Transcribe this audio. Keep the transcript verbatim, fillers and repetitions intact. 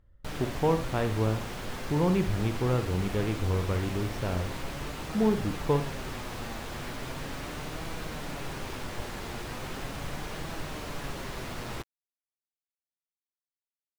সুখৰ ঠাই হোৱা পুৰণি ভাঙি পৰা জমিদাৰী ঘৰ-বাৰীলৈ চাই মোৰ দুখত